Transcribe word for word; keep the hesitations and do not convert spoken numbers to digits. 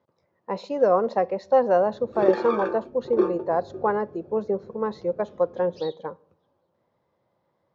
Així doncs, aquestes dades ofereixen moltes possibilitats quant a tipus d'informació que es pot transmetre.